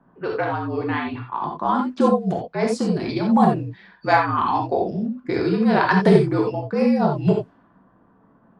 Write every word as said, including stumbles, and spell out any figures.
Được rằng là người này họ có chung một cái suy nghĩ giống mình và họ cũng, kiểu, giống như là, anh tìm được một cái, ơ, mục